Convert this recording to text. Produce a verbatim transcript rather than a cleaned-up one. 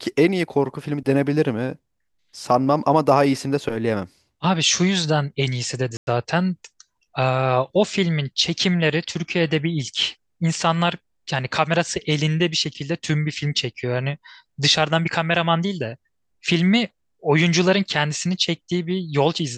Ki en iyi korku filmi denebilir mi? Sanmam ama daha iyisini de söyleyemem. Abi şu yüzden en iyisi dedi zaten. Ee, O filmin çekimleri Türkiye'de bir ilk. İnsanlar yani kamerası elinde bir şekilde tüm bir film çekiyor. Yani dışarıdan bir kameraman değil de filmi oyuncuların kendisini çektiği bir yol